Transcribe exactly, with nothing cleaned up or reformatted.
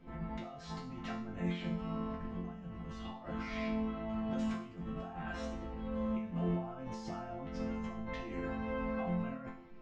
Thus, the domination of the land was harsh, the freedom vast. In the blind silence of the frontier, America